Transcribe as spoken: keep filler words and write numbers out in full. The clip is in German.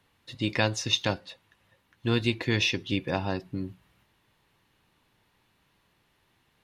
Die ganze Stadt, nur die Kirche blieb erhalten.